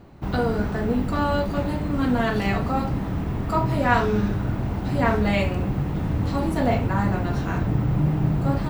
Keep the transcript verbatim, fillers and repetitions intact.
เออแต่นี่ก็ก็เล่นมานานแล้วก็ก็พยายามพยายามแรงเท่าที่จะแรงได้แล้วนะคะก็ถ้า